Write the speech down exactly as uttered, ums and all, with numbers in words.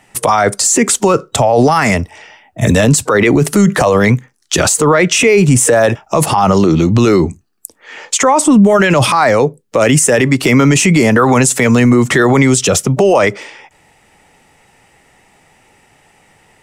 five to six foot tall lion, and then sprayed it with food coloring, just the right shade, he said, of Honolulu blue. Strauss was born in Ohio, but he said he became a Michigander when his family moved here when he was just a boy.